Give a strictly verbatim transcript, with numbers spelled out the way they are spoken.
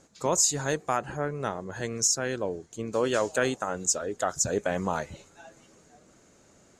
嗰次喺八鄉南慶西路見到有雞蛋仔格仔餅賣